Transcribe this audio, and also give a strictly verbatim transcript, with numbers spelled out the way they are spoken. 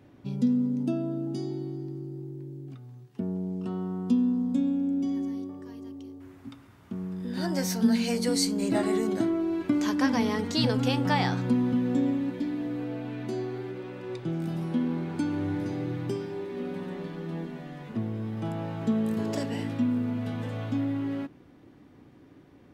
なんでそんな平常心でいられるんだ。たかがヤンキーの喧嘩や。